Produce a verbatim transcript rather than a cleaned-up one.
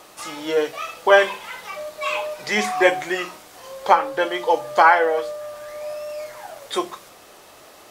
year when this deadly pandemic of virus took